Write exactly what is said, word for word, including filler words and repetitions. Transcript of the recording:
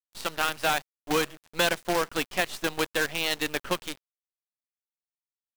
Sometimes I would metaphorically catch them with their hand in the cookie.